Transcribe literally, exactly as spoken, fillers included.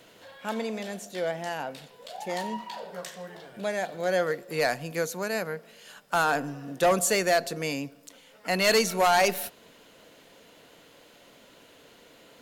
How many minutes do I have? ten? You got forty minutes. Whatever, yeah, he goes, whatever. Uh, don't say that to me. And Eddie's wife,